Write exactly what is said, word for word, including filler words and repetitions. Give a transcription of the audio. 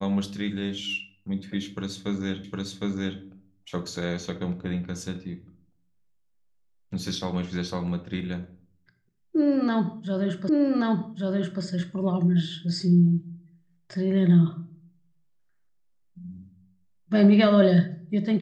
há umas trilhas muito fixe para se fazer, para se fazer. Só que, é, só que é um bocadinho cansativo. Não sei se alguma vez fizeste alguma trilha. Não, já dei os, não, já dei os passeios por lá, mas assim, trilha não. Bem, Miguel, olha, eu tenho